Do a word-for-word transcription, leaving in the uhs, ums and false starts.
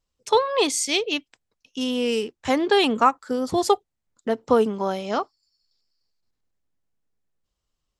톰리 씨? 이, 이 밴드인가? 그 소속 래퍼인 거예요?